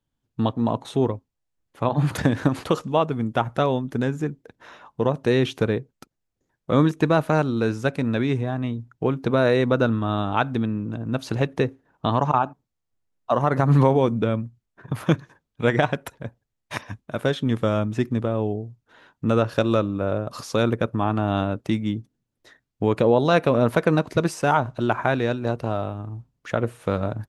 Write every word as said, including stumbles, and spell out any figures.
مق- مقصورة. فقمت قمت واخد بعض من تحتها وقمت نازل، ورحت ايه اشتريت. وعملت بقى فيها الذكي النبيه يعني، قلت بقى ايه بدل ما اعدي من نفس الحتة، انا هروح اعدي، اروح ارجع من بابا قدامه. رجعت، قفشني فمسكني بقى، و ندى خلى الاخصائيه اللي كانت معانا تيجي. وك... والله ك... انا فاكر ان انا كنت لابس ساعه، قال لي حالي، قال لي هاتها مش عارف